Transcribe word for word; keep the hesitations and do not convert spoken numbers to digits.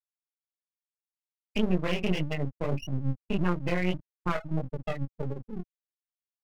In the Reagan administration, he held various Department of Defense positions.